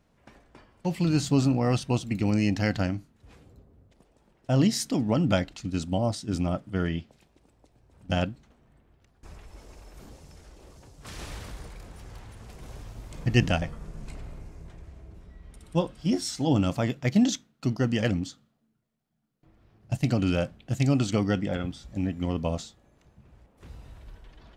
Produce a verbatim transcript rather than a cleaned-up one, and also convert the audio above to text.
Hopefully this wasn't where I was supposed to be going the entire time. At least the run back to this boss is not very bad. I did die. Well, he is slow enough. I, I can just go grab the items. I think I'll do that. I think I'll just go grab the items and ignore the boss.